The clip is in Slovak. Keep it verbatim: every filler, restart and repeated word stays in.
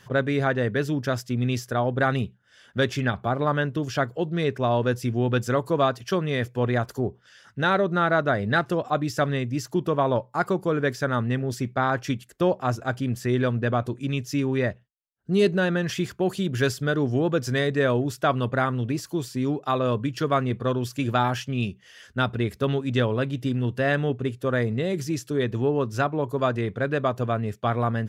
prebiehať aj bez účasti ministra obrany. Väčšina parlamentu však odmietla o veci vôbec rokovať, čo nie je v poriadku. Národná rada je na to, aby sa v nej diskutovalo, akokoľvek sa nám nemusí páčiť, kto a s akým cieľom debatu iniciuje. Niet najmenších pochýb, že Smeru vôbec nejde o ústavnoprávnu diskusiu, ale o bičovanie proruských vášní. Napriek tomu ide o legitímnu tému, pri ktorej neexistuje dôvod zablokovať jej predebatovanie v parlamente.